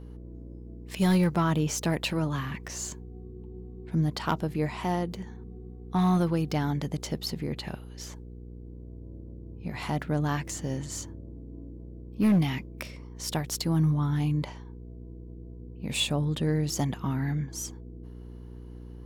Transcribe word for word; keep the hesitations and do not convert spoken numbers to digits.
Feel your body start to relax from the top of your head all the way down to the tips of your toes. Your head relaxes. Your neck starts to unwind. Your shoulders and arms.